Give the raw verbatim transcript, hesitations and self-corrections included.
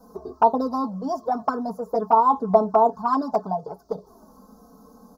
पकड़े गए बीस डंपर में से सिर्फ आठ डंपर थाने तक लाए जा सके।